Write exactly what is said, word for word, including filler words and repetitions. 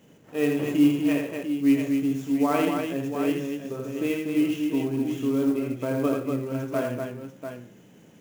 and he had with his wife expressed the same wish to learn in private in time.